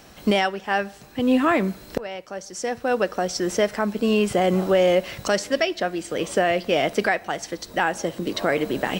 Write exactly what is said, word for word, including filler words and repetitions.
Now we have a new home. We're close to Surf World, we're close to the surf companies, and we're close to the beach, obviously. So yeah, it's a great place for uh, Surfing Victoria to be based.